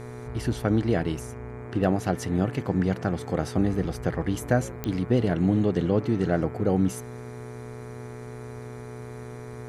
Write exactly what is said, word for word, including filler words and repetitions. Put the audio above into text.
y sus familiares. Pidamos al Señor que convierta los corazones de los terroristas y libere al mundo del odio y de la locura homicida.